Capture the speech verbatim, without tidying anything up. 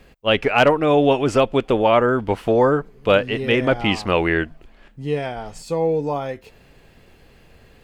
Like, I don't know what was up with the water before, but it yeah. made my pee smell weird. Yeah, so, like,